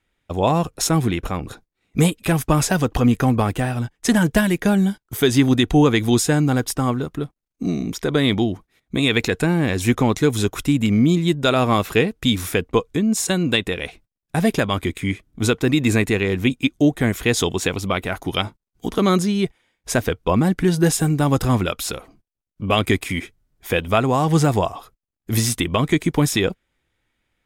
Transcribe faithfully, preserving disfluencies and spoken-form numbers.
avoir sans vous les prendre. Mais quand vous pensez à votre premier compte bancaire, tu sais, dans le temps à l'école, là, vous faisiez vos dépôts avec vos scènes dans la petite enveloppe. Là. Hum, c'était bien beau. Mais avec le temps, ce vieux compte-là vous a coûté des milliers de dollars en frais, puis vous ne faites pas une scène d'intérêt. Avec la Banque Q, vous obtenez des intérêts élevés et aucun frais sur vos services bancaires courants. Autrement dit, ça fait pas mal plus de scènes dans votre enveloppe, ça. Banque Q. Faites valoir vos avoirs. Visitez banque q point c a.